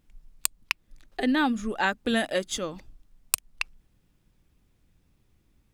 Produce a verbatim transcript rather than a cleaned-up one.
Enam ʋu akple etsɔ.